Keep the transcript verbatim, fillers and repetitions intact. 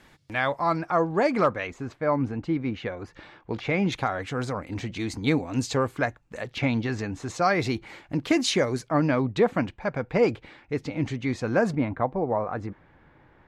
Now, on a regular basis, films and T V shows will change characters or introduce new ones to reflect uh, changes in society. And kids' shows are no different. Peppa Pig is to introduce a lesbian couple, while as you